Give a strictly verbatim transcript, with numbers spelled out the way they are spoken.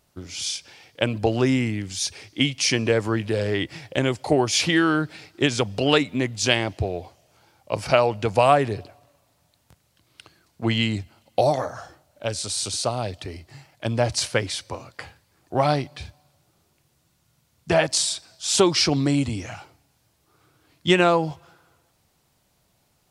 and believes each and every day. And of course, here is a blatant example of how divided we are as a society, and that's Facebook, right? That's social media. You know,